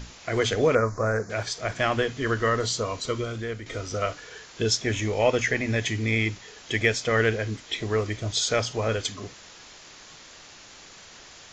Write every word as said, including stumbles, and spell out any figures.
I wish I would have, but I, I found it regardless, so I'm so glad I did, because uh, this gives you all the training that you need to get started and to really become successful at it. It's a